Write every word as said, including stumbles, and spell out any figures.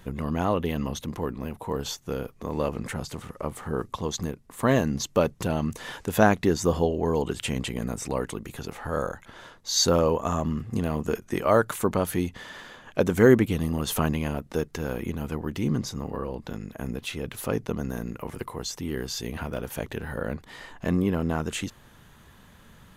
of normality, and most importantly, of course, the, the love and trust of, of her close-knit friends. But um, the fact is the whole world is changing, and that's largely because of her. So, um, you know, the, the arc for Buffy at the very beginning was finding out that, uh, you know, there were demons in the world and, and that she had to fight them. And then over the course of the years, seeing how that affected her. And, and you know, now that she's